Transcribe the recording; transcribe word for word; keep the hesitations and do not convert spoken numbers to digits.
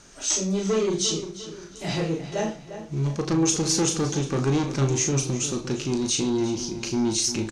Что не вылечить грипп, да? Ну, потому что все, что типа грипп, там еще что-то, такие лечения химические.